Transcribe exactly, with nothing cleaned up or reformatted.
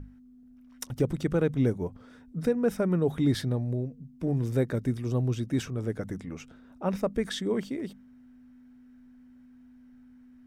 Και από εκεί πέρα επιλέγω. Δεν με θα με ενοχλήσει να μου πούν δέκα τίτλους, να μου ζητήσουν δέκα τίτλους. Αν θα παίξει ή όχι,